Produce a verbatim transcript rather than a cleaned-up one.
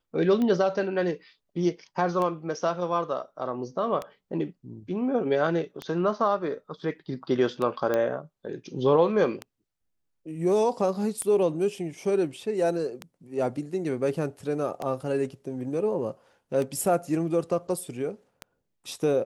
Öyle olunca zaten hani bir her zaman bir mesafe var da aramızda ama hani bilmiyorum yani sen nasıl abi sürekli gidip geliyorsun Ankara'ya ya? Yani çok zor olmuyor mu? Yok kanka hiç zor olmuyor çünkü şöyle bir şey yani ya bildiğin gibi belki hani trene Ankara'ya gittim bilmiyorum ama yani bir saat yirmi dört dakika sürüyor. İşte